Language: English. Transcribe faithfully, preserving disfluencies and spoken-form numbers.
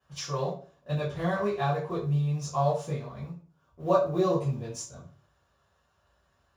natural and apparently adequate means all failing, what will convince them?